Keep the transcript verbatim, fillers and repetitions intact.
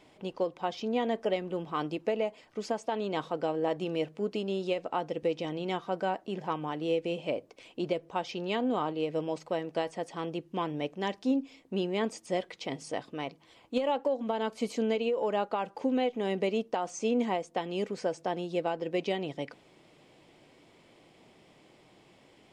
Նիկոլ Փաշինյանը Կրեմլում հանդիպել է Ռուսաստանի նախագահ Վլադիմիր Պուտինի եւ Ադրբեջանի նախագահ Իլհամ Ալիևի հետ։ Իդեպ Փաշինյանն ու Ալիևը Մոսկվայում կայացած հանդիպման մեկնարկին միմյանց ձեռք չեն սեղմել։ Եռակողմ բանակցությունների օրակարգում էր նոյեմբերի տասին Հայաստանի, Ռուսաստանի եւ Ադրբեջանի ղեկավարները